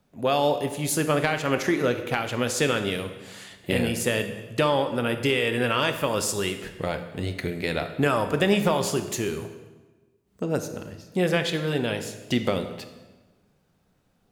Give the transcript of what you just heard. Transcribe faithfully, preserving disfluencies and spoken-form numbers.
well, if you sleep on the couch, I'm going to treat you like a couch. I'm going to sit on you. Yeah. And he said, don't. And then I did. And then I fell asleep. Right. And he couldn't get up. No, but then he fell asleep too. Well, that's nice. Yeah, it's actually really nice. Debunked.